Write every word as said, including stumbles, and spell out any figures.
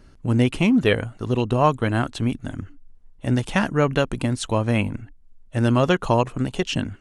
When they came there, the little dog ran out to meet them, and the cat rubbed up against Gauvain, and the mother called from the kitchen,